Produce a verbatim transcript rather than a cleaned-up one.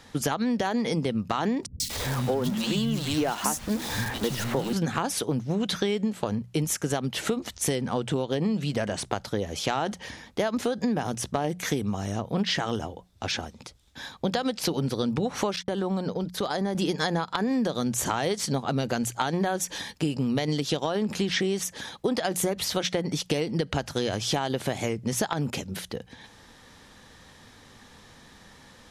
zusammen dann in dem Band. Und wie wir hatten, mit Frozen Hass und Wutreden von insgesamt fünfzehn Autorinnen wieder das Patriarchat, der am vierten März bei Kremeyer und Scherlau erscheint. Und damit zu unseren Buchvorstellungen und zu einer, die in einer anderen Zeit noch einmal ganz anders gegen männliche Rollenklischees und als selbstverständlich geltende patriarchale Verhältnisse ankämpfte.